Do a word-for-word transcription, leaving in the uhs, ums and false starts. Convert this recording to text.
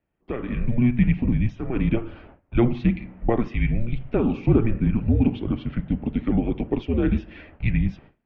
el número de teléfono y de esa manera la U S E C va a recibir un listado solamente de los números a los efectos de proteger los datos personales y de esa